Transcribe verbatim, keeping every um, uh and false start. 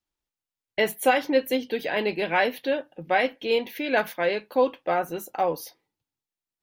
Es zeichnet sich durch eine gereifte, weitgehend fehlerfreie Codebasis aus.